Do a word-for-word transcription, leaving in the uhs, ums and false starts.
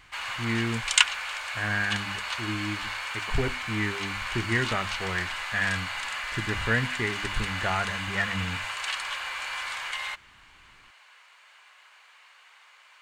you and we've equipped you to hear God's voice and to differentiate between God and the enemy.